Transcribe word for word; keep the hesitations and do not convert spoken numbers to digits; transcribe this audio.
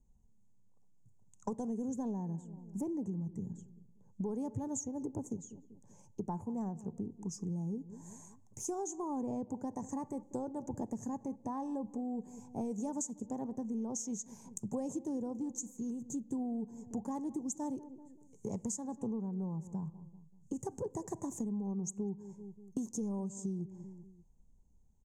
Όταν ο Γιώργος Δαλάρας δεν είναι εγκληματίας. Μπορεί απλά να σου είναι αντιπαθής. Υπάρχουν άνθρωποι που σου λέει ποιος μωρέ που καταχράτε τόνα, που καταχράτε τ' άλλο, που ε, διάβασα εκεί πέρα μετά δηλώσεις, που έχει το ηρώδιο τσιφλίκι του, που κάνει ό,τι γουστάρει. Έπεσαν από τον ουρανό αυτά. Ή τα, τα κατάφερε μόνος του ή και όχι